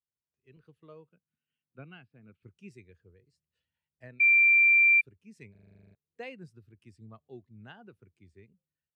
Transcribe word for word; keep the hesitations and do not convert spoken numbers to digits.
ingevlogen. Daarna zijn er verkiezingen geweest. En verkiezingen, tijdens de verkiezing, maar ook na de verkiezing,